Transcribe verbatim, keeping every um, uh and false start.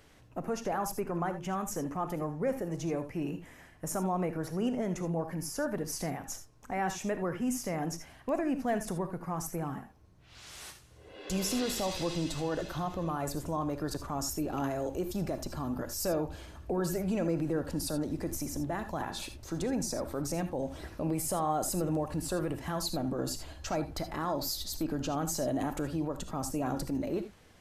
A push to oust Speaker Mike Johnson prompting a rift in the G O P as some lawmakers lean into a more conservative stance. I asked Schmidt where he stands and whether he plans to work across the aisle. Do you see yourself working toward a compromise with lawmakers across the aisle if you get to Congress? So, or is there, you know, maybe there a concern that you could see some backlash for doing so? For example, when we saw some of the more conservative House members try to oust Speaker Johnson after he worked across the aisle to get an aid